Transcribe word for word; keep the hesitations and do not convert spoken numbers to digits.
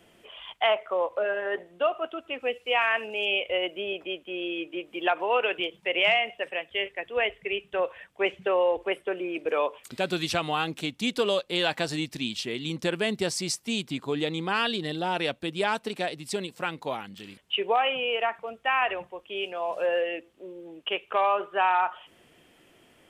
Ecco, eh, dopo tutti questi anni eh, di, di, di, di, di lavoro, di esperienza, Francesca, tu hai scritto questo, questo libro. Intanto diciamo anche il titolo e la casa editrice, gli interventi assistiti con gli animali nell'area pediatrica, edizioni Franco Angeli. Ci vuoi raccontare un pochino eh, che cosa...